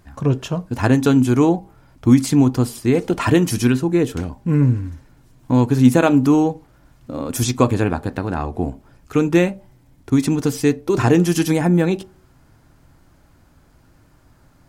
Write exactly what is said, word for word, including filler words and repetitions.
그렇죠. 다른 전주로 도이치모터스의 또 다른 주주를 소개해줘요. 음. 어, 그래서 이 사람도 어, 주식과 계좌를 맡겼다고 나오고, 그런데 도이치모터스의 또 다른 주주 중에 한 명이